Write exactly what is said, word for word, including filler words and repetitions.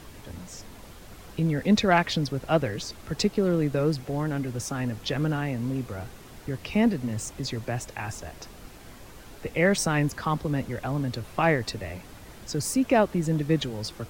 In your interactions with others, particularly those born under the sign of Gemini and Libra, your candidness is your best asset. The air signs complement your element of fire today, so seek out these individuals for